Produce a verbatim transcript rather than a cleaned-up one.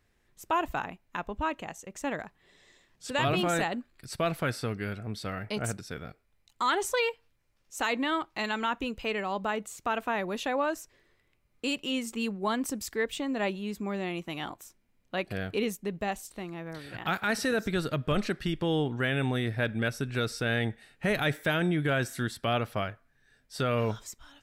Spotify, Apple Podcasts, et cetera. So Spotify, that being said, Spotify's so good. I'm sorry, I had to say that. Honestly, side note, and I'm not being paid at all by Spotify. I wish I was. It is the one subscription that I use more than anything else. Like, yeah. It is the best thing I've ever done. I, I say that because a bunch of people randomly had messaged us saying, hey, I found you guys through Spotify. So I love Spotify.